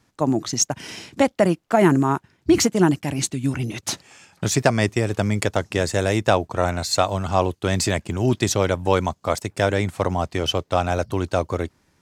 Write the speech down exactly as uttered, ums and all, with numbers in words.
rikkomuksista. Petteri Kajanmaa, miksi tilanne kärjistyy juuri nyt? No sitä me ei tiedetä, minkä takia siellä Itä-Ukrainassa on haluttu ensinnäkin uutisoida voimakkaasti, käydä informaatiosotaa näillä tulitaukorikkomuksilla.